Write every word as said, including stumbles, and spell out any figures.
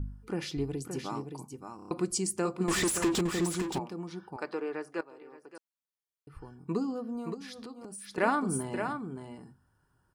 прошли в раздевалку. Прошли в раздевалку. По пути столкнувшись с каким-то мужиком, мужиком, который разговаривал по телефону. Было в нем Было что-то странное. странное.